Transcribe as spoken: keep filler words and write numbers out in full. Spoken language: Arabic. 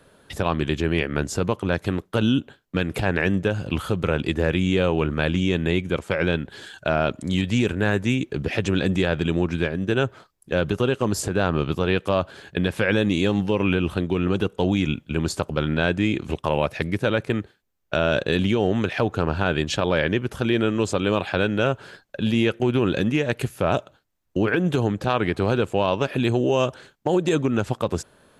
احترامي لجميع من سبق، لكن قل من كان عنده الخبرة الإدارية والمالية أنه يقدر فعلا يدير نادي بحجم الأندية هذه اللي موجودة عندنا بطريقة مستدامة، بطريقة أنه فعلا ينظر لل خلينا نقول المدى الطويل لمستقبل النادي في القرارات حقتها. لكن اليوم الحوكمة هذه إن شاء الله يعني بتخلينا نوصل لمرحلة أن اللي يقودون الأندية أكفاء وعندهم تارجت وهدف واضح، اللي هو ما ودي أقولنا فقط